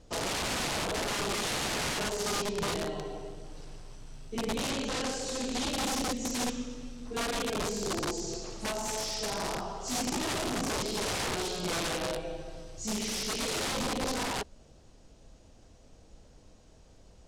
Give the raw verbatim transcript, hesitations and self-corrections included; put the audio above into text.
Bewegt das zu jedem Prinzip bedeutungslos, fast starr. Sie fühlen sich gar nicht mehr. Sie stehen hinter